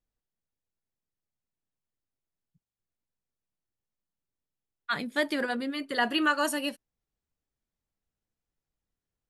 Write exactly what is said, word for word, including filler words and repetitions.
Ah, infatti probabilmente la prima cosa che